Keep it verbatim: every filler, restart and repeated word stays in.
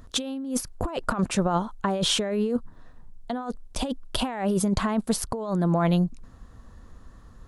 Jamie's quite comfortable, I assure you, and I'll take care he's in time for school in the morning.